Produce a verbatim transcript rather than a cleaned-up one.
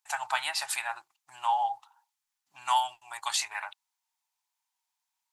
esta compañía si al final no, no me consideran?